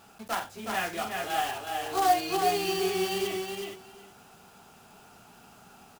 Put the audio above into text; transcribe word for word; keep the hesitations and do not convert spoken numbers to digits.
จัดที่แมรี่แหละเฮ้ย